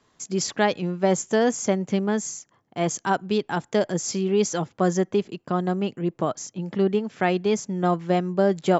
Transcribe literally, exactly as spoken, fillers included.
described investor sentiments as upbeat after a series of positive economic reports including Friday's November job